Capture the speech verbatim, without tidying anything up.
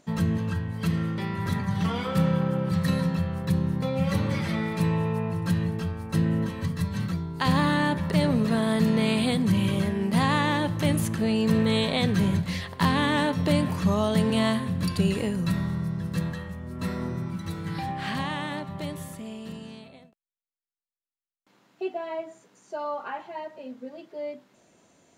I've been running and I've been screaming and I've been crawling after you. I've been saying. Hey guys, so I have a really good